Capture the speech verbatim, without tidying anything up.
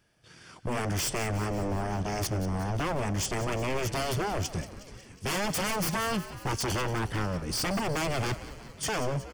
We understand why Memorial Day is Memorial Day. We understand why New Year's Day is New Year's Day. Valentine's Day, that's a Hallmark holiday. Somebody made it up too.